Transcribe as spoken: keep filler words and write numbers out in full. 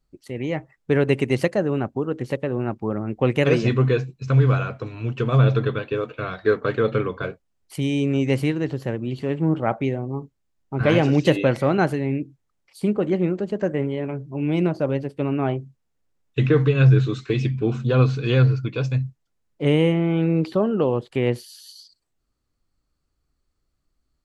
sería, pero de que te saca de un apuro, te saca de un apuro en cualquier Pues sí, día. porque es- está muy barato, mucho más barato que cualquier otra, que cualquier otro local. Sin ni decir de su servicio, es muy rápido, ¿no? Aunque Ah, haya eso muchas sí. personas, en cinco o diez minutos ya te atendieron, o menos a veces cuando no hay. ¿Y qué opinas de sus Crazy Puff? ¿Ya los, ya los escuchaste? En- son los que es,